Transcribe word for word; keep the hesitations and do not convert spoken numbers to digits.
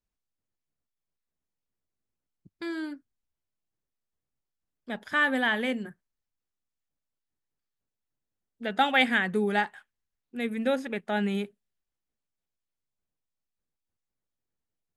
อืมแบบฆ่าเวลาเล่นนะเดี๋ยวต้องไปหาดูละใน Windows สิบเอ็ดตอนนี้